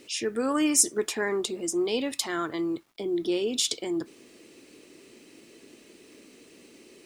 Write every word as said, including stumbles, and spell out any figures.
Cherbuliez returned to his native town and engaged in the